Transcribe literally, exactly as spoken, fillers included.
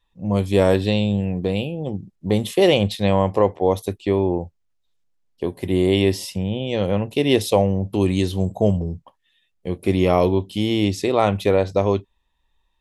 uma viagem bem, bem diferente, né? Uma proposta que eu, que eu criei assim. Eu, eu não queria só um turismo comum. Eu queria algo que, sei lá, me tirasse da rotina.